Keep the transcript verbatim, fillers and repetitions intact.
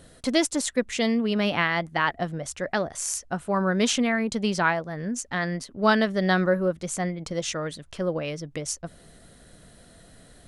To this description, we may add that of Mister Ellis, a former missionary to these islands, and one of the number who have descended to the shores of Kilauea's abyss of